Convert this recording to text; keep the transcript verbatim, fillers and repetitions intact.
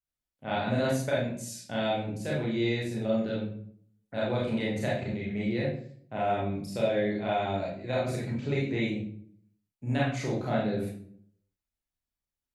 Uh, and then I spent um, several years in London uh, working in tech and new media. Um, so uh, that was a completely natural kind of